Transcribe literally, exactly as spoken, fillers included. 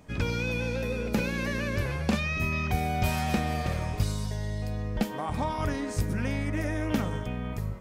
My heart is bleeding.